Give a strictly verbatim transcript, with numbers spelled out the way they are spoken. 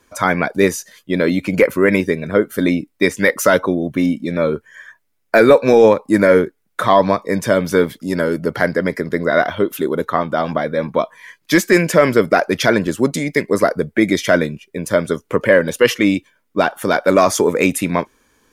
time like this, you know, you can get through anything. And hopefully this next cycle will be, you know, a lot more, you know, calmer in terms of, you know, the pandemic and things like that. Hopefully it would have calmed down by then. But just in terms of like the challenges, what do you think was like the biggest challenge in terms of preparing, especially like for like the last sort of eighteen months